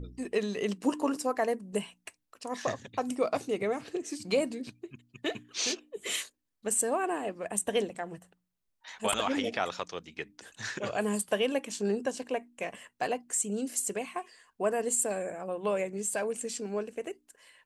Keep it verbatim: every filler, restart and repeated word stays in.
ال- البول كله اتفرج عليا بالضحك، كنت عارفه أقف- حد يجي يوقفني يا جماعه مش قادر. بس هو انا هستغلك عامه، وانا بحييك على هستغلك. الخطوه دي جدا. انا هستغلك عشان انت شكلك بقالك سنين في السباحه، وانا لسه على الله يعني، لسه اول سيشن المره اللي فاتت.